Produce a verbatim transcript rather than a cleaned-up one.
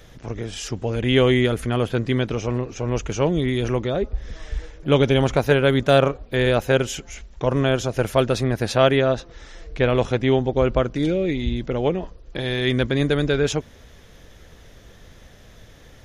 porque su poderío y al final los centímetros son, son los que son y es lo que hay. Lo que teníamos que hacer era evitar eh, hacer corners, hacer faltas innecesarias, que era el objetivo un poco del partido, y pero bueno, eh, independientemente de eso...